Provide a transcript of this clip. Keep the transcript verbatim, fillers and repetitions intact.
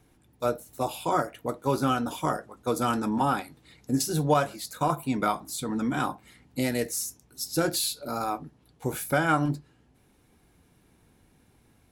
but the heart, what goes on in the heart, what goes on in the mind. And this is what he's talking about in the Sermon on the Mount. And it's such um, profound